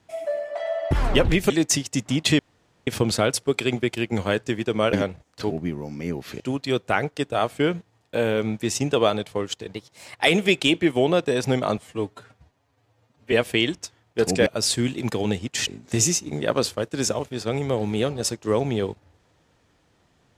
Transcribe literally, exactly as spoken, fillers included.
Ja, wie verliert sich die D J vom Salzburgring? Wir kriegen heute wieder mal Herrn Tobi Romeo für Studio. Danke dafür. Ähm, wir sind aber auch nicht vollständig. Ein W G-Bewohner, der ist nur im Anflug. Wer fehlt? Wird es gleich Asyl im Krone Hitsch. Das ist irgendwie, aber was fällt dir das auf? Wir sagen immer Romeo und er sagt Romeo.